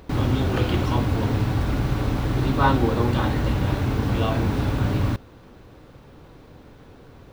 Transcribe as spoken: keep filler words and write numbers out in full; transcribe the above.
ตอนมีธุรกิจครอบครัวที่บ้านบัวต้องการให้แต่งงานไม่รอให้